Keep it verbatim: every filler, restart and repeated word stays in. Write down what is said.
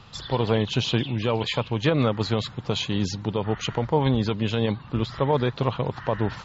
sporo zanieczyszczeń udziało światło dzienne, bo w związku też i z budową przepompowni, z obniżeniem lustra wody, trochę odpadów